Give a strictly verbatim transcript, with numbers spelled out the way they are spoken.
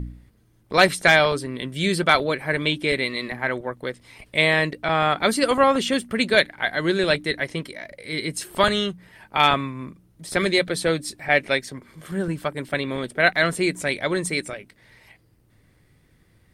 lifestyles and, and views about what how to make it and, and how to work with. And uh, I would say overall the show's pretty good. I, I really liked it. I think it's funny. Um, some of the episodes had like some really fucking funny moments, but I, I don't say it's like I wouldn't say it's like